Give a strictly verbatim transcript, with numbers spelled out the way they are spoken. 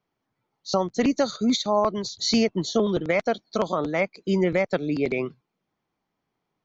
Sa'n tritich húshâldens sieten sûnder wetter troch in lek yn de wetterlieding.